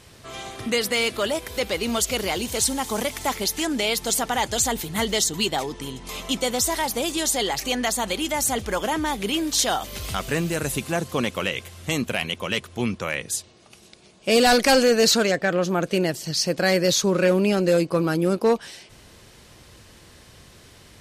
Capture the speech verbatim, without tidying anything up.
Desde Ecolec te pedimos que realices una correcta gestión de estos aparatos al final de su vida útil y te deshagas de ellos en las tiendas adheridas al programa Green Shop. Aprende a reciclar con Ecolec. Entra en ecolec punto es. El alcalde de Soria, Carlos Martínez, se trae de su reunión de hoy con Mañueco